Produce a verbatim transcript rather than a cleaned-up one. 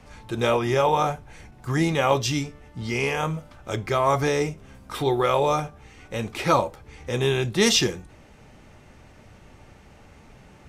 Dunaliella, green algae, yam, agave, chlorella, and kelp. And in addition,